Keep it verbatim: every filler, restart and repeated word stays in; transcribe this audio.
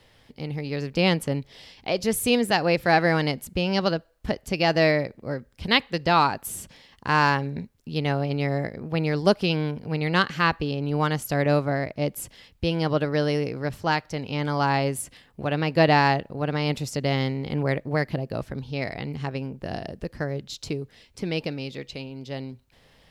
in her years of dance. And it just seems that way for everyone. It's being able to put together or connect the dots, um, you know, in your, when you're looking, when you're not happy and you want to start over, it's being able to really reflect and analyze, what am I good at? What am I interested in? And where, where could I go from here? And having the, the courage to, to make a major change. And